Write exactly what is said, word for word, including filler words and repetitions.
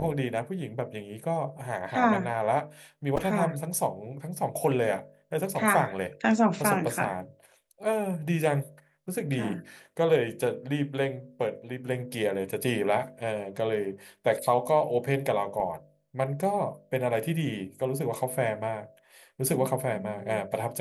โชคดีนะผู้หญิงแบบอย่างนี้ก็หาหาค่ะมานานละมีวัฒนธรรมทั้งค่ะสองทั้งสองคนเลยอะและทั้งสองค่ะฝั่งเลยทั้งสองผสฝั่งค่ะมผสานเออดีจังรู้สึกดีค่ะก็เลยจะรีบเร่งเปิดรีบเร่งเกียร์เลยจะจีบละเออก็เลยแต่เขาก็โอเพนกับเราก่อนมันก็เป็นอะไรที่ดีก็รู้สึกว่าเขาแฟร์มากรู้สึกว่าเขาแฟร์มากอ่าประทับใจ